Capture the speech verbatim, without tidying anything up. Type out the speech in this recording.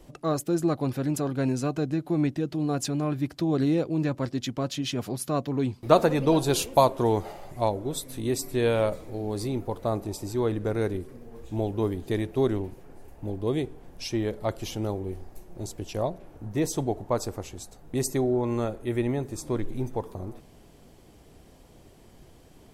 Astăzi, la conferința organizată de Comitetul Național Victorie, unde a participat și șeful statului. Data de douăzeci și patru august este o zi importantă, este ziua eliberării Moldovei, teritoriul Moldovei și a Chișinăului în special, de sub ocupație fascistă. Este un eveniment istoric important.